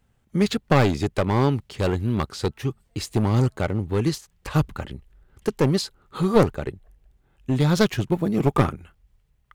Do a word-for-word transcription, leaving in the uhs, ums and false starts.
مےٚ چھےٚ پے ز تمام کھیلن ہنٛد مقصد چھ استعمال کرن وٲلس تھپھ کرٕنۍ تہٕ تٔمس ہٲل کرٕنۍ، لہذا چھس بہٕ وۄنۍ رکان۔